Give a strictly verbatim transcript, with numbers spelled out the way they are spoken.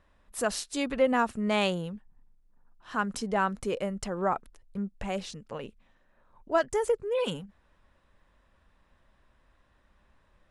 It's a stupid enough name, Humpty Dumpty interrupted impatiently. What does it mean?